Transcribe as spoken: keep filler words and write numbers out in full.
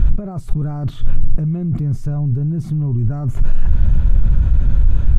para assegurar a manutenção da nacionalidade